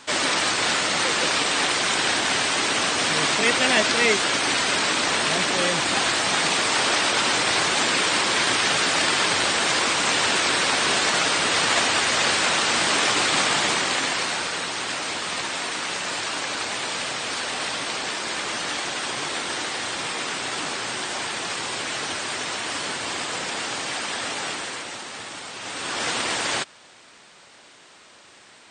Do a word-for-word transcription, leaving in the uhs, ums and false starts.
Straight na na, straight. Okay.